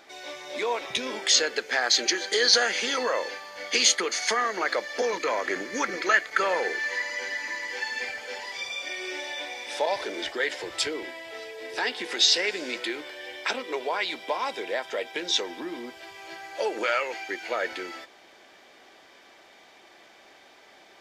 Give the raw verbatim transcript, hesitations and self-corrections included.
Your Duke, said the passengers, is a hero. He stood firm like a bulldog and wouldn't let go. Falcon was grateful, too. Thank you for saving me, Duke. I don't know why you bothered after I'd been so rude. Oh, well, replied Duke.